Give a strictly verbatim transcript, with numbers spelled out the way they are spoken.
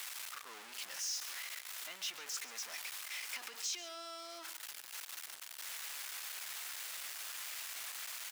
her weakness. And she bites Skimmy's neck. Capucho!